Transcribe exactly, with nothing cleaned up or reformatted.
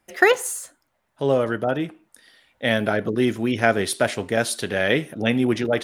Chris. Hello, everybody. And I believe we have a special guest today. Lainey, would you like